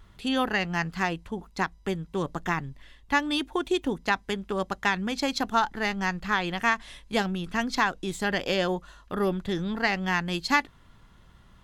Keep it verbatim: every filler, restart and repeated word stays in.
ที่แรงงานไทยถูกจับเป็นตัวประกันทั้งนี้ผู้ที่ถูกจับเป็นตัวประกันไม่ใช่เฉพาะแรงงานไทยนะคะยังมีทั้งชาวอิสราเอลรวมถึงแรงงานในชาติ